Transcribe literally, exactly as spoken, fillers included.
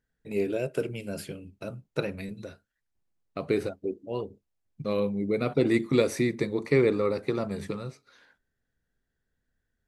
Y la determinación tan tremenda, a pesar de todo. No, muy buena película, sí, tengo que verla ahora que la mencionas.